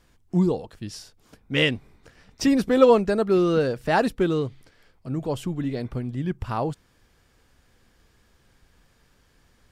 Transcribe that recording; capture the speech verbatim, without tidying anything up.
Udover quiz. Men tiende spillerunde, den er blevet færdigspillet, og nu går Superligaen på en lille pause.